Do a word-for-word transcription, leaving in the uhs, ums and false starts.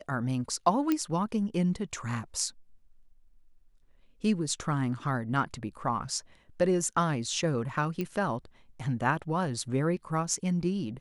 are minks always walking into traps?" He was trying hard not to be cross, but his eyes showed how he felt, and that was very cross indeed.